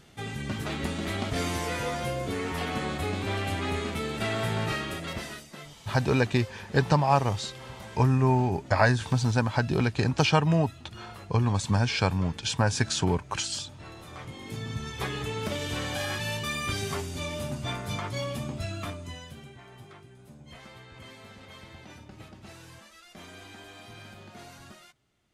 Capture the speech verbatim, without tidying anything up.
حد يقول لك ايه انت معرس، قول له عايز مثلا زي ما حد يقول لك ايه انت شرموط، قول له ما اسمهاش شرموط، اسمها سكس وركرز.